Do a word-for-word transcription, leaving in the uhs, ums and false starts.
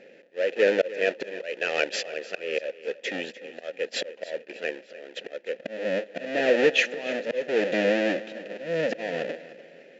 right here in Northampton. Right now I'm selling honey at the Tuesday market, so-called behind Thorns Market. Uh, and now which farms over do you use on?